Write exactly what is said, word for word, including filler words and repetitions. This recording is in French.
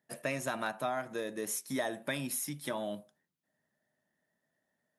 certains amateurs de, de ski alpin ici qui ont